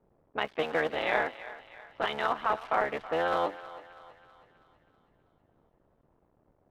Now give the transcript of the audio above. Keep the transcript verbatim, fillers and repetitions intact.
my finger there, so I know how far to build.